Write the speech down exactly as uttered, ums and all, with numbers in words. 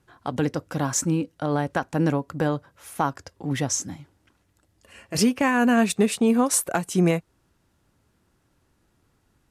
A byly to krásný léta. Ten rok byl fakt úžasný. Říká náš dnešní host a tím je